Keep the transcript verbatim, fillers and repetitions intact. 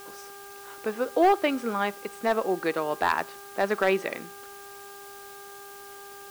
But for all things in life, it's never all good or all bad. There's a grey zone.